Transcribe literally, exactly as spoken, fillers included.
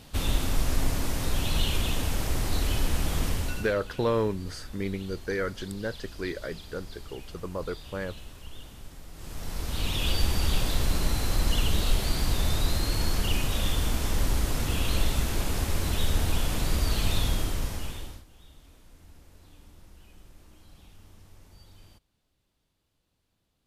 They are clones, meaning that they are genetically identical to the mother plant.